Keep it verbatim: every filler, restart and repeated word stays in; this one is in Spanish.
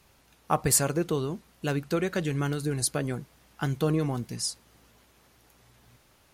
A pesar de todo, la victoria cayó en manos de un español, Antonio Montes.